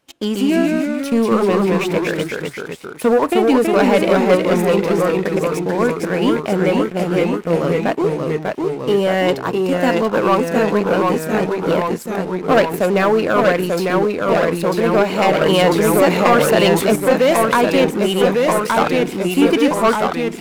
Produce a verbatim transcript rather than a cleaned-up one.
easier to remove your stickers. So what we're going to do is go ahead and load this into Stickers Explorer three, and then we're going to hit the load button, load button, and I did that a little bit wrong, so I'm going to reload this one. Alright, so now we are ready to, now we are ready. So we're going to go ahead and set our settings, and for this I did medium cardstock. So you could do cardstock.